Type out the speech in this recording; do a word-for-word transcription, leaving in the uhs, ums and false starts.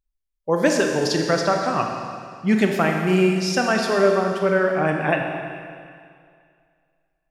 or visit bowl city press dot com. You can find me semi-sort of on Twitter. I'm at